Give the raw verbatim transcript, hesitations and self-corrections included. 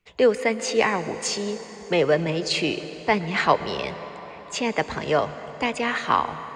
六三七二五七美文美曲伴你好眠。亲爱的朋友，大家好。